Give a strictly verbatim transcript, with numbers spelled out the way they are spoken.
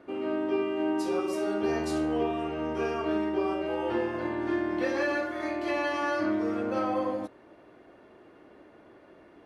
Tells the next one there'll be one more, and every gambler knows.